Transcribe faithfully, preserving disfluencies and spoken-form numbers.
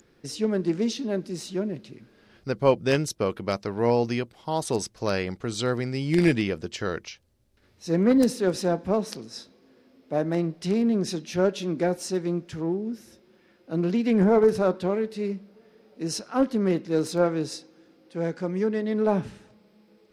This human division and disunity. The Pope then spoke about the role the apostles play in preserving the unity of the Church. The ministry of the apostles, by maintaining the Church in God-saving truth and leading her with authority, is ultimately a service to her communion in love.